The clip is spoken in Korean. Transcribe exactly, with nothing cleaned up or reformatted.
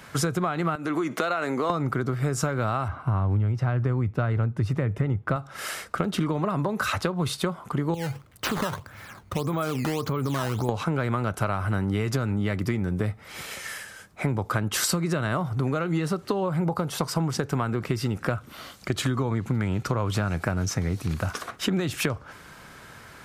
풀세트 많이 만들고 있다라는 건 그래도 회사가 아, 운영이 잘 되고 있다 이런 뜻이 될 테니까 그런 즐거움을 한번 가져보시죠. 그리고 추석 더도 말고 덜도 말고 한가위만 같아라 하는 예전 이야기도 있는데 행복한 추석이잖아요. 누군가를 위해서 또 행복한 추석 선물 세트 만들고 계시니까 그 즐거움이 분명히 돌아오지 않을까 하는 생각이 듭니다. 힘내십시오.